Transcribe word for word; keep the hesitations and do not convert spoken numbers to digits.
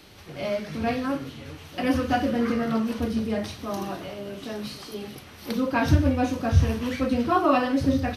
której no, rezultaty będziemy mogli podziwiać po części z Łukaszem, ponieważ Łukasz już podziękował, ale myślę, że tak